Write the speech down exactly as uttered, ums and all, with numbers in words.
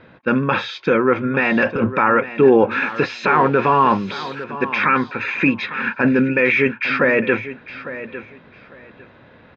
The muster of men at the barrack door, the sound of arms, the tramp of feet, and the measured tread of